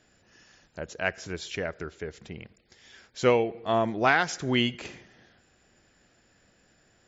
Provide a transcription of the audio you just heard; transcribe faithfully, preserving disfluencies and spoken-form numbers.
That's Exodus chapter fifteen. So um, last week,